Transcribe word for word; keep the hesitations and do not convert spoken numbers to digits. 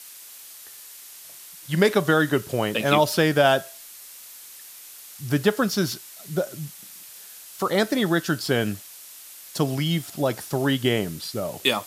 You make a very good point. Thank and you. I'll say that the difference is the, for Anthony Richardson to leave like three games though. Yeah.